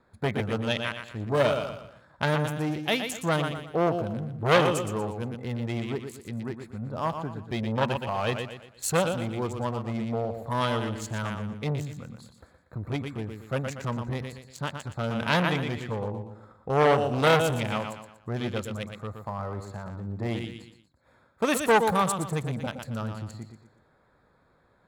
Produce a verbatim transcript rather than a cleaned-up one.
bigger than they actually were. And the eighth-rank organ, Werlitzer organ, in the Ritz in Richmond, after it had been modified, certainly was one of the more fiery-sounding instruments, complete with French trumpet, saxophone, and English horn, or blurting out, really does make for a fiery sound indeed. For this broadcast, we're taking you back to nineteen sixty.